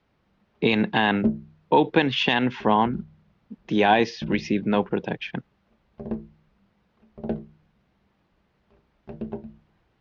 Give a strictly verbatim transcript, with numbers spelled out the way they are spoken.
In an open chanfron, the eyes receive no protection.